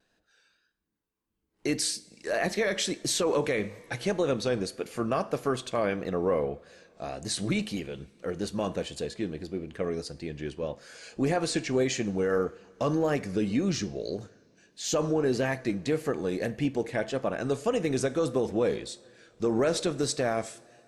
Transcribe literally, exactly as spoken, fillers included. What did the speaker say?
It's actually so okay. I can't believe I'm saying this, but for not the first time in a row, uh, this week even, or this month, I should say, excuse me, because we've been covering this on T N G as well. We have a situation where, unlike the usual, someone is acting differently, and people catch up on it. And the funny thing is that goes both ways. The rest of the staff